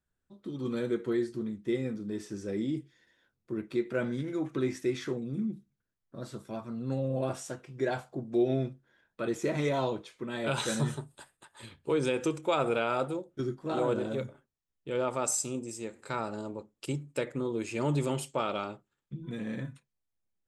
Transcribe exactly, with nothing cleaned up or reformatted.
tudo, né? Depois do Nintendo, nesses aí, porque pra mim o PlayStation um, nossa, eu falava, nossa, que gráfico bom, parecia real, tipo, na época, né? Pois é, tudo quadrado. Tudo E olha, eu, quadrado, eu olhava assim e dizia: caramba, que tecnologia, onde vamos parar? né?